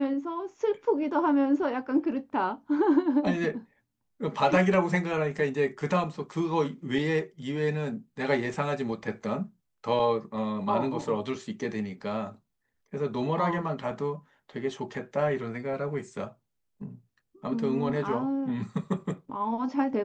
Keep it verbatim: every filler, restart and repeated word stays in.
하면서 슬프기도 하면서 약간 그렇다. 아니, 이제 바닥이라고 생각하니까 이제 그 다음 소 그거 외에 이외에는 내가 예상하지 못했던 더 어, 어, 많은 것을 어, 얻을 수 있게 되니까 그래서 어. 어. 노멀하게만 가도 되게 좋겠다 이런 생각을 하고 있어. 음. 아무튼 음, 응원해줘. 아, 음. 어, 잘 될